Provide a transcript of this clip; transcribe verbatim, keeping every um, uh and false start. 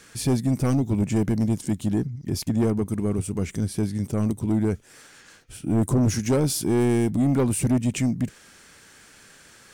Sezgin Tanrıkulu, C H P milletvekili, eski Diyarbakır Barosu Başkanı Sezgin Tanrıkulu ile konuşacağız. Bu İmralı süreci için bir